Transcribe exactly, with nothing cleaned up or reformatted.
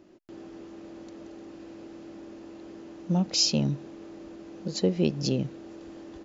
максим заведи